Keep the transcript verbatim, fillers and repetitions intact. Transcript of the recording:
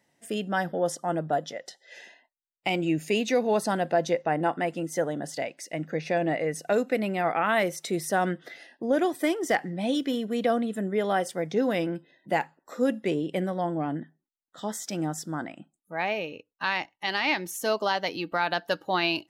feed my horse on a budget. And you feed your horse on a budget by not making silly mistakes. And Krishona is opening our eyes to some little things that maybe we don't even realize we're doing that could be, in the long run, costing us money. Right. I and I am so glad that you brought up the point